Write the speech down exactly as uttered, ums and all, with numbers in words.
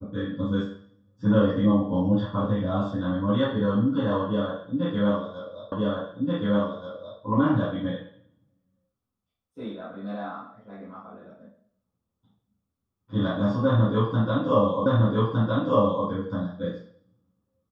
Entonces, siento que tengo como muchas partes grabadas en la memoria, pero nunca la volví a ver. Tendría que verla, la verdad. Volví a ver, tendría que verla, la verdad. Por lo menos la primera. Sí, la primera es la que más vale la pena. ¿Que la- las otras no te gustan tanto? ¿Otras no te gustan tanto o te gustan las tres?